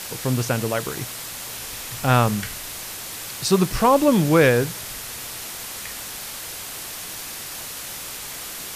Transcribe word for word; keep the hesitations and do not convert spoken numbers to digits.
from the standard library. Um, so the problem with